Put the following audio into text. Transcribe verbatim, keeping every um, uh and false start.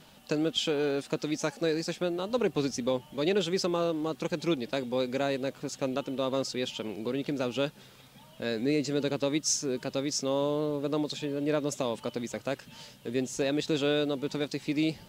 ten mecz w Katowicach, no jesteśmy na dobrej pozycji, bo, bo nie dość, że Wisła ma, ma trochę trudniej, tak? Bo gra jednak z kandydatem do awansu jeszcze, Górnikiem Zabrze. My jedziemy do Katowic, Katowic, no wiadomo co się niedawno stało w Katowicach, tak? Więc ja myślę, że no, Bytowia w tej chwili